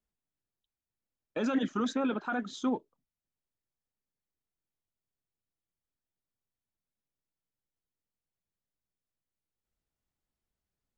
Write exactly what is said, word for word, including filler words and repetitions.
اذا الفلوس هي اللي بتحرك السوق.